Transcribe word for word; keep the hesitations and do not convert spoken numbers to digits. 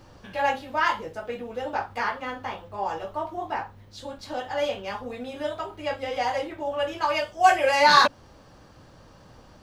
กำลังคิดว่าเดี๋ยวจะไปดูเรื่องแบบการงานแต่งก่อนแล้วก็พวกแบบชุดเชิ้ตอะไรอย่างเงี้ยหุยมีเรื่องต้องเตรียมเยอะแยะเลยพี่บุ๊กแล้วนี่น้องยังอ้วนอยู่เลยอะ